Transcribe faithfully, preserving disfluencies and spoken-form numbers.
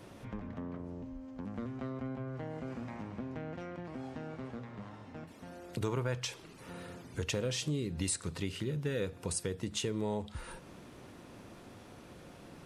Dobro večer. Večerašnji Disko tri hiljade posvetit ćemo